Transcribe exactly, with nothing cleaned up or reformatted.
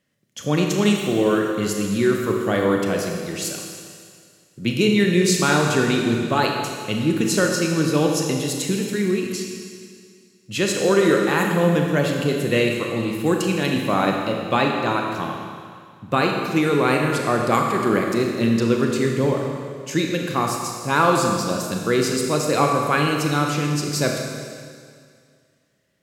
twenty twenty-four is the year for prioritizing yourself. Begin your new smile journey with Byte, and you could start seeing results in just two to three weeks. Just order your at-home impression kit today for only fourteen ninety-five at byte dot com. Byte clear liners are doctor-directed and delivered to your door. Treatment costs thousands less than braces, plus they offer financing options, except